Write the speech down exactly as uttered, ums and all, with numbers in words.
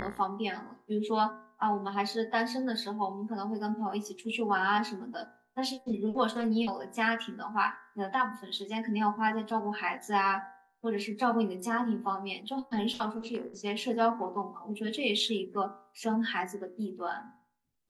方便了。比如说啊，我们还是单身的时候，我们可能会跟朋友一起出去玩啊什么的。但是如果说你有了家庭的话，你的大部分时间肯定要花在照顾孩子啊，或者是照顾你的家庭方面，就很少说是有一些社交活动了。我觉得这也是一个生孩子的弊端。